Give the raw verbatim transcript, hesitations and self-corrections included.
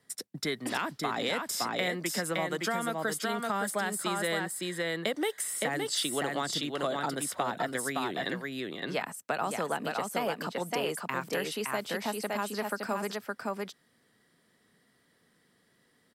did not did buy, not it. buy it. And because of and all the drama all Christine the caused last season, last season, it makes sense it makes she wouldn't want to be put on the spot at the reunion. At the reunion. Yes, but also yes, let me just say, a couple days after she said she tested positive for COVID, for COVID.